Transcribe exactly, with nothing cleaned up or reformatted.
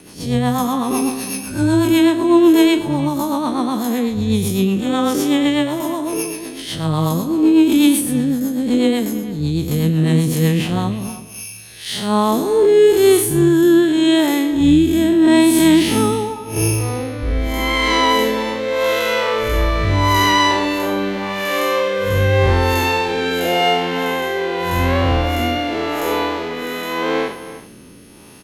江河有梅花映了了，少女的思念也没减少，少女的思念也没减少。